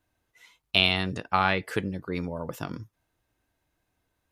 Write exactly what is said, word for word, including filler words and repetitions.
And I couldn't agree more with him.